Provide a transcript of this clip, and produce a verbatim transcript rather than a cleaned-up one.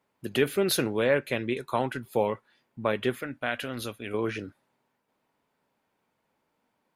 The difference in wear can be accounted for by different patterns of erosion.